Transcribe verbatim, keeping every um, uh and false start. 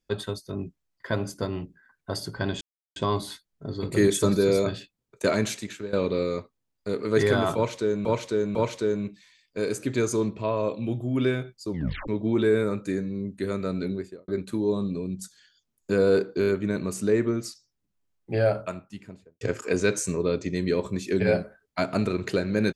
Deutsch hast, dann kannst, dann hast du keine Chance. Also Okay, dann ist dann schaffst du es der, nicht. der Einstieg schwer oder äh, weil ich kann mir Ja, vorstellen, vorstellen, vorstellen, äh, es gibt ja so ein paar Mogule, so Mogule und denen gehören dann irgendwelche Agenturen und äh, äh, wie nennt man es, Labels, ja, an die kannst du ja nicht einfach ersetzen oder die nehmen ja auch nicht irgendeinen ja. a- anderen kleinen Manager